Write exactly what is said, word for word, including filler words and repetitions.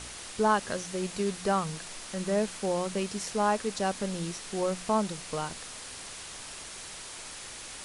black as they do dung, and therefore they dislike the Japanese who are fond of black.